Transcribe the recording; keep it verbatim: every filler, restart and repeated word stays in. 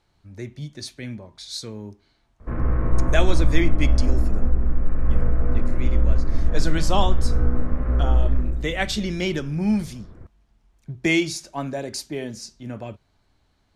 They beat the Springboks. So that was a very big deal for them. You know, it really was. As a result, um, they actually made a movie based on that experience, you know, about